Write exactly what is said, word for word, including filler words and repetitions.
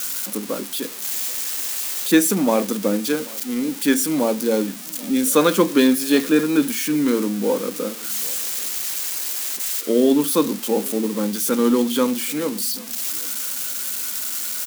belki. Kesin vardır bence. Hı, kesin vardır yani. İnsana çok benzeyeceklerini de düşünmüyorum bu arada. O olursa da tuhaf olur bence. Sen öyle olacağını düşünüyor musun?